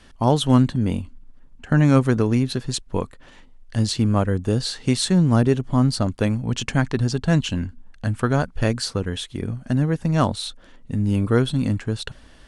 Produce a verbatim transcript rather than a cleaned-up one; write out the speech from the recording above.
All's one to me." Turning over the leaves of his book, as he muttered this, he soon lighted upon something which attracted his attention, and forgot Peg Sliderskew and everything else in the engrossing interest